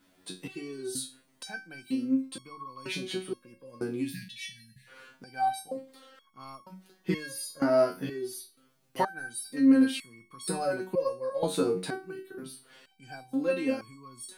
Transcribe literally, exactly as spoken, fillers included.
his tent making to build relationships with people and then use that to share the gospel. Uh, his uh, his partners in ministry, Priscilla and Aquila, were also tent makers. You have Lydia, who was